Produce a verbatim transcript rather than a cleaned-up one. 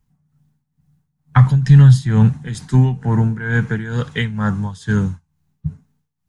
A continuación, estuvo por un breve período en Mlle.